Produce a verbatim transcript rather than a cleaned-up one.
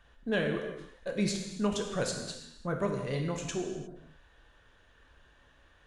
No, at least not at present. My brother here, not at all.